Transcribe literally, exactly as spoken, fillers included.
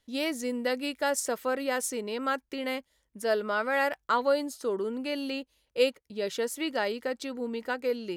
ये जिंदगी का सफर ह्या सिनेमांत तिणें जल्मा वेळार आवयन सोडून गेल्ली एक यशस्वी गायिकाची भुमिका केल्ली.